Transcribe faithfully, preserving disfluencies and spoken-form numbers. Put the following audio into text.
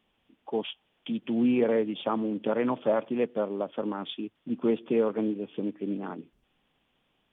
costituire diciamo, un terreno fertile per l'affermarsi di queste organizzazioni criminali.